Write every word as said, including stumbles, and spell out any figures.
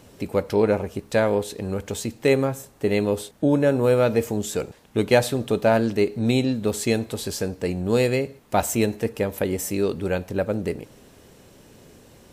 veinticuatro horas registrados en nuestros sistemas, tenemos una nueva defunción, lo que hace un total de mil doscientos sesenta y nueve pacientes que han fallecido durante la pandemia.